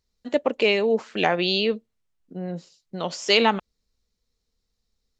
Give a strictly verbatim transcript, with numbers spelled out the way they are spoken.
porque, uff, la vi, mm, no sé, la